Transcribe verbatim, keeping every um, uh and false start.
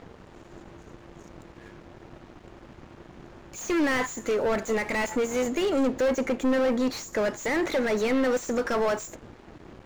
семнадцатый Ордена Красной Звезды, методика кинологического центра военного собаководства.